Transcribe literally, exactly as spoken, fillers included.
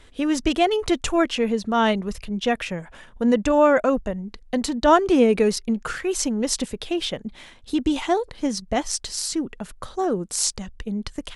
He was beginning to torture his mind with conjecture when the door opened, and to Don Diego's increasing mystification, he beheld his best suit of clothes step into the